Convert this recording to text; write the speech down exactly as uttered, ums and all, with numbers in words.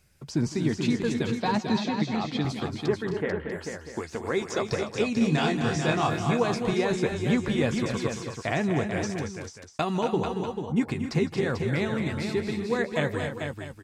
Since your cheapest and fastest shipping options from different carriers, with rates up to eighty-nine percent off U S P S and U P S rates. And with us, a mobile, you can take care of mailing and shipping wherever.